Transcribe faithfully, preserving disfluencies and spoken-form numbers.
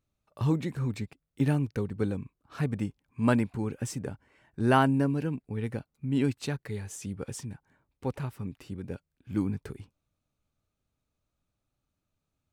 ꯍꯧꯖꯤꯛ-ꯍꯧꯖꯤꯛ ꯏꯔꯥꯡ ꯇꯧꯔꯤꯕ ꯂꯝ ꯍꯥꯏꯕꯗꯤ ꯃꯅꯤꯄꯨꯔ ꯑꯁꯤꯗ ꯂꯥꯟꯅ ꯃꯔꯝ ꯑꯣꯏꯔꯒ ꯃꯤꯑꯣꯏ ꯆꯥ ꯀꯌꯥ ꯁꯤꯕ ꯑꯁꯤꯅ ꯄꯣꯊꯥꯐꯝ ꯊꯤꯕꯗ ꯂꯨꯅ ꯊꯣꯛꯏ꯫